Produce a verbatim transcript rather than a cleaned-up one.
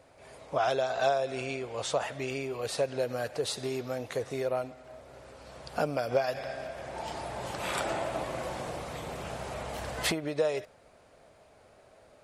وعلى آله وصحبه وسلم تسليما كثيرا. أما بعد، في بداية